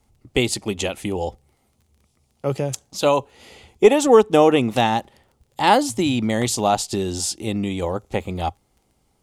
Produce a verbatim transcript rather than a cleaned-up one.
basically jet fuel. Okay. So it is worth noting that as the Mary Celeste is in New York picking up